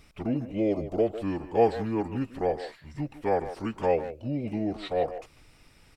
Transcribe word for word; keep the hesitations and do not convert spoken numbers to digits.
Tromglor, Brotter, Gazmeer, Nitrash, Zoektar, Frikal, Guldur, Short.